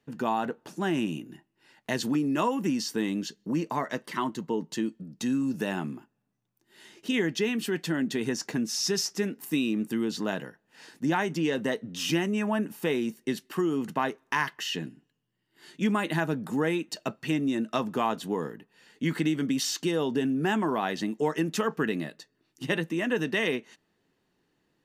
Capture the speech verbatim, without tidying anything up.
God plain. As we know these things, we are accountable to do them. Here, James returned to his consistent theme through his letter, the idea that genuine faith is proved by action. You might have a great opinion of God's Word. You could even be skilled in memorizing or interpreting it. Yet at the end of the day,